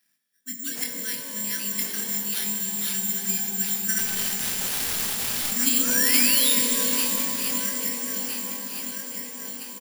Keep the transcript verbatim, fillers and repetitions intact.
Like, what is it like when you're even out in the idea of like personally? Do you